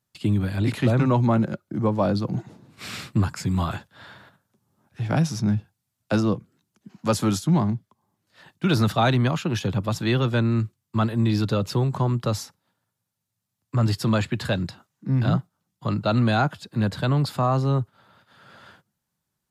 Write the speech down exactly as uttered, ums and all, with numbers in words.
gegenüber ehrlich ich kriege nur noch meine Überweisung. Maximal. Ich weiß es nicht. Also, was würdest du machen? Du, das ist eine Frage, die ich mir auch schon gestellt habe. Was wäre, wenn man in die Situation kommt, dass man sich zum Beispiel trennt, mhm. ja? Und dann merkt, in der Trennungsphase,